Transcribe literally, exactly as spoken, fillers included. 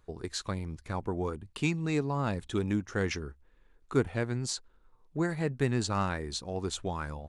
exclaimed Cowperwood, keenly alive to a new treasure. Good heavens! Where had been his eyes all this while?